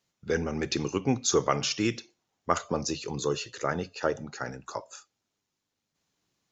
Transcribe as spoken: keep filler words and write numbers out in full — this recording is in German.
Wenn man mit dem Rücken zur Wand steht, macht man sich um solche Kleinigkeiten keinen Kopf.